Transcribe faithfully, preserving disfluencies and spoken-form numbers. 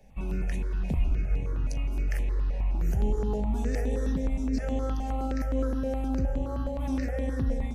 वो मेरी जान, वो मेरी